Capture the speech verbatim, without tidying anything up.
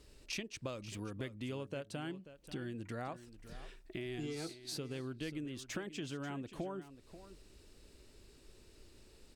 Chinch bugs were a big deal at that time during the drought. And yep. so they were digging these trenches around the corn